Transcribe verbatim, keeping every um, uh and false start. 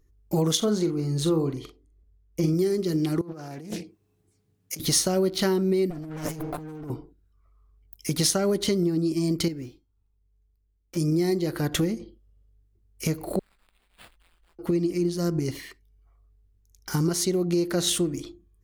olusozi lw'Enzooli, ennyanja Nalubaale, ekisaawe kya Meenunula e Kololo, ekisaawe ky'ennyonyi Entebbe, ennyanja Katwe, ekkubo Queen Elizabeth, amasiro g'e Kasubi.